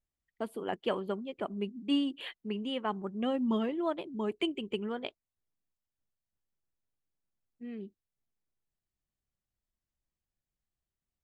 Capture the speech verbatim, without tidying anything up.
Thật sự là kiểu giống như kiểu mình đi mình đi vào một nơi mới luôn ấy, mới tinh tỉnh tỉnh luôn ấy. Ừ.